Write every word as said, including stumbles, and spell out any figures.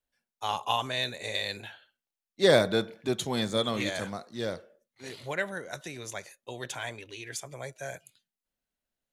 Uh, Amen and yeah, the the twins. I know yeah. you're talking about. Yeah, whatever. I think it was like Overtime Elite or something like that.